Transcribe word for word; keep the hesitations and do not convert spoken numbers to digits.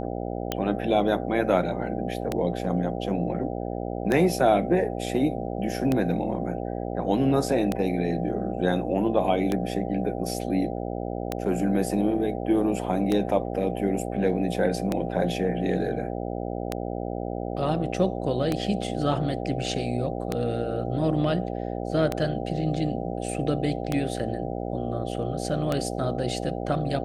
Sonra pilav yapmaya da ara verdim, işte bu akşam yapacağım umarım. Neyse abi, şeyi düşünmedim ama ben. Ya onu nasıl entegre ediyoruz? Yani onu da ayrı bir şekilde ıslayıp çözülmesini mi bekliyoruz? Hangi etapta atıyoruz pilavın içerisine o tel şehriyeleri? Abi çok kolay, hiç zahmetli bir şey yok. Ee, normal zaten pirincin suda bekliyor senin. Ondan sonra sen o esnada işte tam yap